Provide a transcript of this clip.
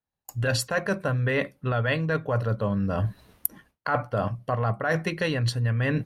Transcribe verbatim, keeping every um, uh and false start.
Destaca també l'Avenc de Quatretonda, apte per la pràctica i ensenyament